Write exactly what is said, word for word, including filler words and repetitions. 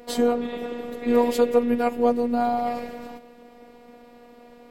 Y vamos a terminar jugando una